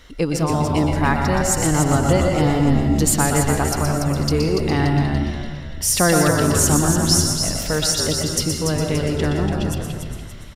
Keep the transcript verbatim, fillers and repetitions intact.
It was all in practice, and I loved it, and decided that that's what I wanted to do, and started working summers, at first at the Tupelo Daily Journal,